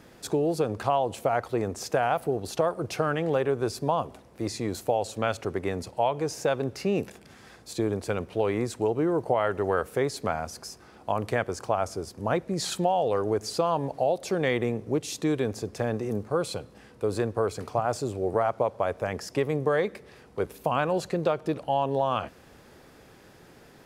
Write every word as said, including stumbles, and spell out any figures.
Schools and college faculty and staff will start returning later this month. V C U's fall semester begins August seventeenth. Students and employees will be required to wear face masks. On-campus classes might be smaller, with some alternating which students attend in person. Those in-person classes will wrap up by Thanksgiving break, with finals conducted online.